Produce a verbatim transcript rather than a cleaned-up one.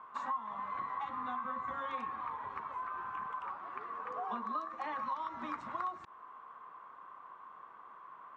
Song at number three. But look at Long Beach Wilson.